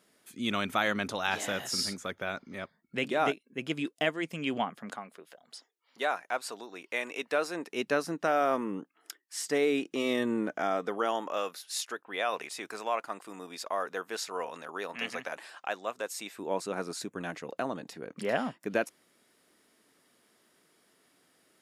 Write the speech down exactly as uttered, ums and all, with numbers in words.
you know, environmental assets yes. and things like that. Yep. They, yeah. they they give you everything you want from Kung Fu films. Yeah, absolutely. And it doesn't it doesn't um stay in uh, the realm of strict reality too, because a lot of Kung Fu movies are they're visceral and they're real and mm-hmm. things like that. I love that Sifu also has a supernatural element to it. Yeah. That's